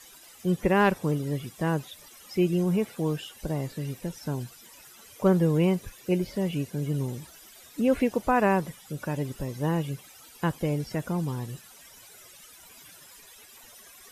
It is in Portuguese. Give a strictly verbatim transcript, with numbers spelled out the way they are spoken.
Entrar com eles agitados seria um reforço para essa agitação. Quando eu entro, eles se agitam de novo. E eu fico parada, com cara de paisagem, até eles se acalmarem.